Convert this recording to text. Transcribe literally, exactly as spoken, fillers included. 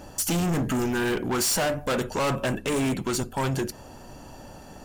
Stine Brunner was sacked by the club and Aide was appointed.